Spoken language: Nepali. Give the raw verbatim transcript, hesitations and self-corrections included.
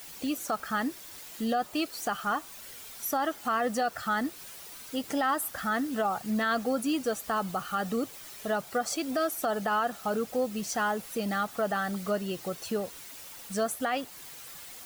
तीस खान, लतिफ शाह, सरफार्ज खान, इखलास खान र नागोजी जस्ता बहादुर र प्रसिद्ध सरदारहरूको विशाल सेना प्रदान गरिएको थियो, जसलाई